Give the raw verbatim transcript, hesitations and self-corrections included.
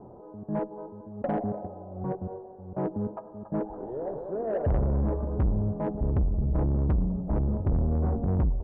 Yes, sir.